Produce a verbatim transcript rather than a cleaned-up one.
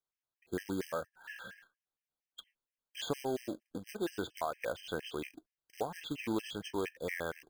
here we are. So, what is this podcast essentially? Why should you listen to it, and